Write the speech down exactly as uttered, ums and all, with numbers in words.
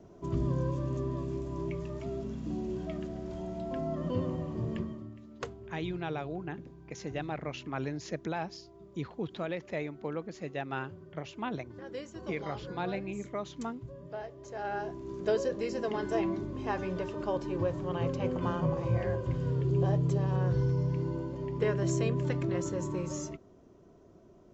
Hay una laguna que se llama Rosmalense Place y justo al este hay un pueblo que se llama Rosmalen. Y Rosmalen y Rosman. But uh, those are, these are the ones I'm having difficulty with when I take them out of my hair. But uh, they're the same thickness as these